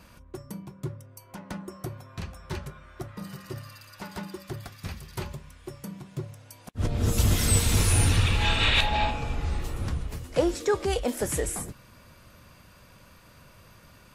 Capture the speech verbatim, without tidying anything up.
H two K Infosys.